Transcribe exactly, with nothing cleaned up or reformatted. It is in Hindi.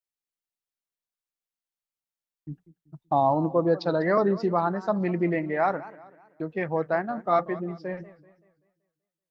हाँ उनको भी अच्छा लगे और इसी बहाने सब मिल भी लेंगे यार, क्योंकि होता है ना काफी दिन से।